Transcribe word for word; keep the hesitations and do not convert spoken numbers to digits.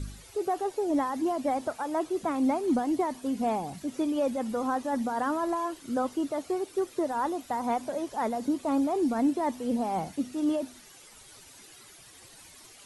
कि अगर से हिला दिया जाए तो अलग ही टाइमलाइन बन जाती है। इसीलिए जब दो हज़ार बारह वाला लोकी तस्वीर चुप चुरा लेता है तो एक अलग ही टाइमलाइन बन जाती है। इसीलिए